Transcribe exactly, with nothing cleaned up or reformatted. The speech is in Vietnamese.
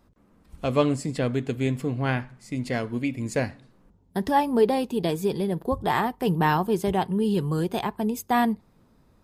À, vâng, xin chào biên tập viên Phương Hoa, xin chào quý vị thính giả. À, thưa anh, mới đây thì đại diện Liên Hợp Quốc đã cảnh báo về giai đoạn nguy hiểm mới tại Afghanistan.